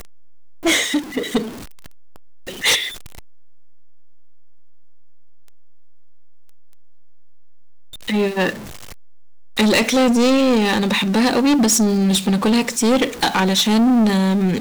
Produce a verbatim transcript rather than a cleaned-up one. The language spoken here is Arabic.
أيوة. الأكلة دي أنا بحبها قوي، بس مش بناكلها كتير علشان